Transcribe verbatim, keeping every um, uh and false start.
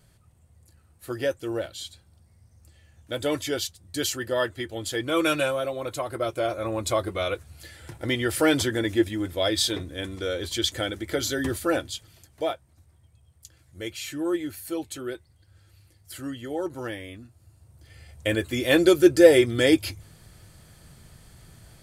Forget the rest. Now, don't just disregard people and say, no, no, no, I don't want to talk about that. I don't want to talk about it. I mean, your friends are going to give you advice, and, and uh, it's just kind of because they're your friends. But make sure you filter it through your brain, and at the end of the day, make